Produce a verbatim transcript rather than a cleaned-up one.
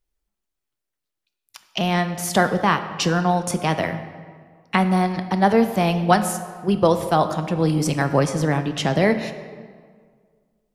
And start with that, journal together. And then another thing, once we both felt comfortable using our voices around each other,